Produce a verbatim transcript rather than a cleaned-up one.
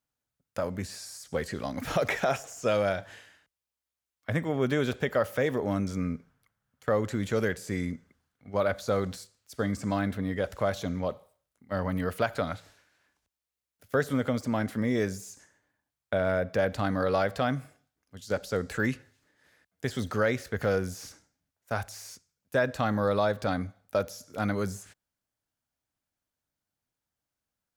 that would be way too long a podcast. So uh, I think what we'll do is just pick our favorite ones and throw to each other to see what episode springs to mind when you get the question, what or when you reflect on it. The first one that comes to mind for me is uh, Dead Time or Alive Time, which is episode three. This was great because that's Dead Time or Alive Time. That's and it was